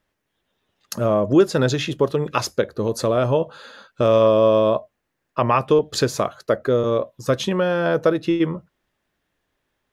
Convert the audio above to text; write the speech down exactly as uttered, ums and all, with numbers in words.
Vůbec se neřeší sportovní aspekt toho celého a má to přesah. Tak začněme tady tím,